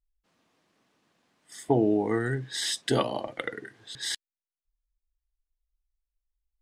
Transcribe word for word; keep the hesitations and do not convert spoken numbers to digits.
Four stars.